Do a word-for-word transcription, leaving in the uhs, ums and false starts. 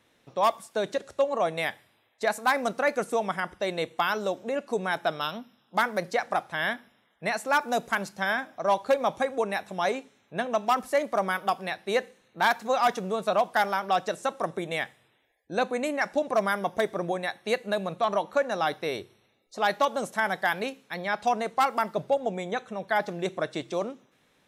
top từ chất tung rồi nèจะแสดงมนตรีกระทรวงมหาดไทยในป่าโลกดิลคูมาตะมังบ้านบรรเจปรับท้าเนสลาบเนพันท้ารอเคยมาเพ่บนเนทำไมนั่งดำบอลเส้นประมาณดับเนตีดได้เพื่อเอาจำนวนสรุปการล้างดอจัดซับประปีเนเลือปีนี้เนพุ่งประมาณมาเพ่ประมูลเนตีดในเหมือนตอนรอเคยในลายเตะสลายต้นหนึ่งสถานการณ์นี้อัญญาทนในป่าบ้านกระป๋องมันมียักษ์ขนมกาจำเรียบประจิจุน